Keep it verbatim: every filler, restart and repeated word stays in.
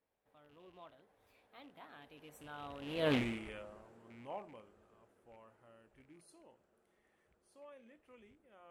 for a role model, and that it is now nearly uh, normal uh, for her to do so. So I literally uh,